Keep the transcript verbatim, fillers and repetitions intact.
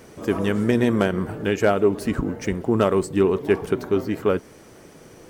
Minimem nežádoucích účinků na rozdíl od těch předchozích let.